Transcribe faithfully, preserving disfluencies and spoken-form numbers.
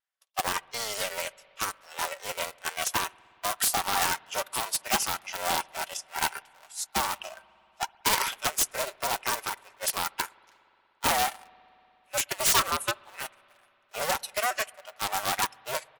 Tämä i-enhet hamnar i Vintergatan också har gjort konstiga saker och ökar risken att få skador. För även strumpor kan faktiskt bli smarta. Hur ska vi sammanfatta det här? Jo, jag tycker det är viktigt att komma ihåg att